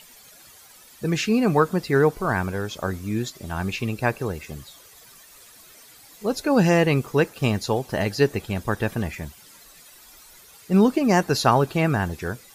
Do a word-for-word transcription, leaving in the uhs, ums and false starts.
The machine and work material parameters are used in iMachining calculations. Let's go ahead and click Cancel to exit the CAM part definition. In looking at the SolidCAM Manager,